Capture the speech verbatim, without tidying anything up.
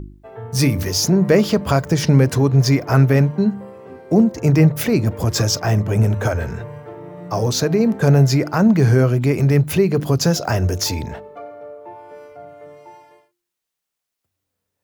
Sie wissen, welche praktischen Methoden Sie anwenden und in den Pflegeprozess einbringen können. Außerdem können Sie Angehörige in den Pflegeprozess einbeziehen.